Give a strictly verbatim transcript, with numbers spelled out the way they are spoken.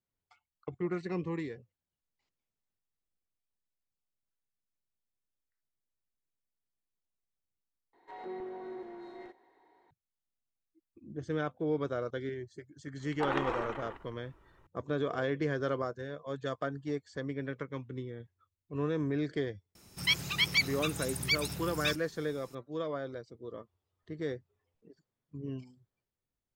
Computer से कम थोड़ी है। जैसे मैं आपको वो बता रहा था कि सिक्स जी के बारे में बता रहा था आपको मैं। अपना जो आई आई टी हैदराबाद है और जापान की एक सेमीकंडक्टर कंपनी है, उन्होंने मिल के बियॉन्ड फाइव जी का पूरा वायरलेस चलेगा, अपना पूरा वायरलेस है पूरा। ठीक है। हम्म।